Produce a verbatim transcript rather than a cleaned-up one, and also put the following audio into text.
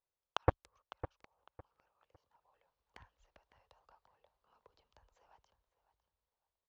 Артур Пирожков. Мы вырвались на волю. Танцы подают алкоголь. Мы будем танцевать.